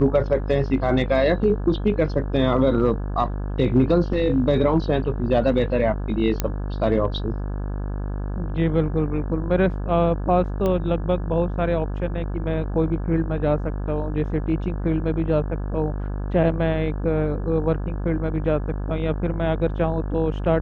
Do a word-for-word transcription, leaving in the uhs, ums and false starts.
शुरू कर सकते हैं सिखाने का, या फिर कुछ भी कर सकते हैं। अगर आप टेक्निकल से बैकग्राउंड से हैं तो फिर ज़्यादा बेहतर है आपके लिए सब सारे ऑप्शन। जी बिल्कुल बिल्कुल, मेरे आ, पास तो लगभग बहुत सारे ऑप्शन है कि मैं कोई भी फील्ड में जा सकता हूँ। जैसे टीचिंग फील्ड में भी जा सकता हूँ, चाहे मैं एक वर्किंग फील्ड में भी जा सकता हूँ, या फिर मैं अगर चाहूँ तो स्टार्ट